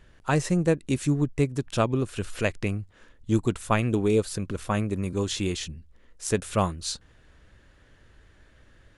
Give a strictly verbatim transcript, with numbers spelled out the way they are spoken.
I think that if you would take the trouble of reflecting, you could find a way of simplifying the negotiation, said Franz.